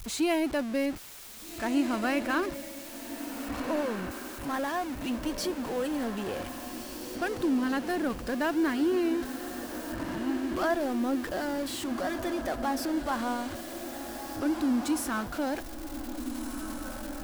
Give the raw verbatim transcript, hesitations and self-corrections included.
कशी आहे तब्येत? काही हवंय का? हो, मला बीपीची गोळी हवी आहे. पण तुम्हाला तर रक्तदाब नाहीये. बरं, मग शुगर तरी तपासून पहा. पण तुमची साखर